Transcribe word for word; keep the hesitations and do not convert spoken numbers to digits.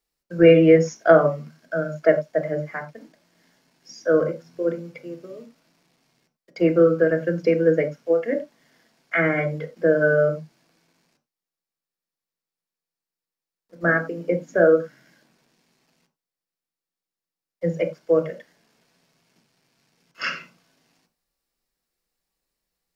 various um, uh, steps that has happened. So exporting table, the table, the reference table is exported, and the, the mapping itself is exported.